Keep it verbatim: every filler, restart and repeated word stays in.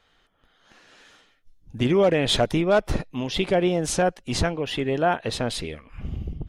Diruaren zati bat musikarientzat izango zirela esan zion.